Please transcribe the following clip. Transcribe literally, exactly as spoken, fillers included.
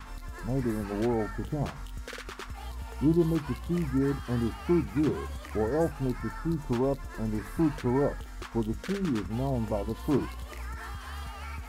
Might in the world to come. Either make the tree good and its fruit good, or else make the tree corrupt and its fruit corrupt, for the tree is known by the fruit.